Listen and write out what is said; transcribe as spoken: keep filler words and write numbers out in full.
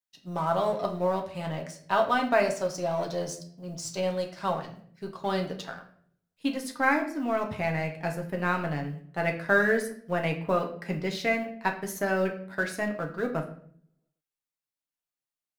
model of moral panics outlined by a sociologist named Stanley Cohen, who coined the term. He describes the moral panic as a phenomenon that occurs when a, quote, condition, episode, person, or group of